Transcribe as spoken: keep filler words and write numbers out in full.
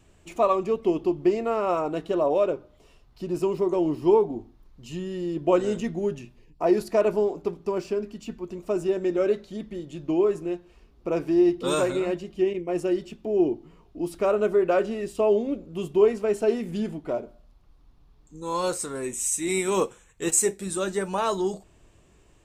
te falar onde eu tô. Eu tô bem na, naquela hora que eles vão jogar um jogo de bolinha É. de gude. Aí os caras vão estão achando que, tipo, tem que fazer a melhor equipe de dois, né? Pra ver quem vai ganhar Aham. de quem. Mas aí, tipo, os caras, na verdade, só um dos dois vai sair vivo, cara. Nossa, velho, sim, ô, esse episódio é maluco.